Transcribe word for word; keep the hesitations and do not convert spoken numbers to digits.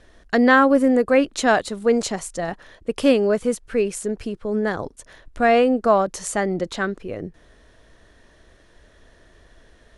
And now within the great church of Winchester, the king with his priests and people knelt, praying God to send a champion.